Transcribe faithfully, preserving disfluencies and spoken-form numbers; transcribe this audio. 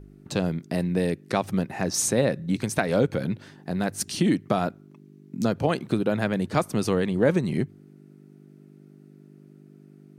term and the government has said you can stay open, and that's cute, but no point because we don't have any customers or any revenue.